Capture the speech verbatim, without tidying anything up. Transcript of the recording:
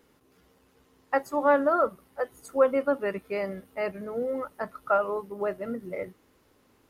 Ad tuɣaleḍ ad tettwaliḍ aberkan rnu ad teqqareḍ wa d amellal.